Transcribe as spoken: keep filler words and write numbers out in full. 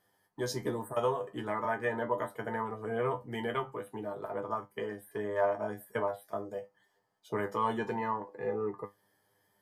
Yo sí que lo he usado y la verdad que en épocas que tenía menos dinero, dinero, pues mira, la verdad que se agradece bastante. Sobre todo yo tenía el